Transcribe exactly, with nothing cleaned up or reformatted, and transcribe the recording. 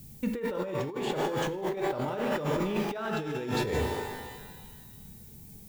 રીતે તમે જોઈ શકો છો કે તમારી કંપની ક્યાં જઈ રહી છે.